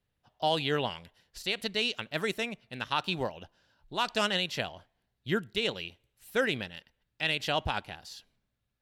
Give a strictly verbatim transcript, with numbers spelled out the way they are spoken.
all year long. Stay up to date on everything in the hockey world. Locked On N H L, your daily thirty-minute N H L podcast.